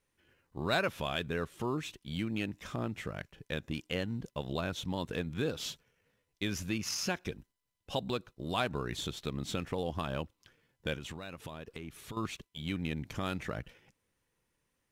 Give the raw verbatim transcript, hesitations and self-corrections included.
ratified their first union contract at the end of last month, and this is the second public library system in Central Ohio that has ratified a first union contract.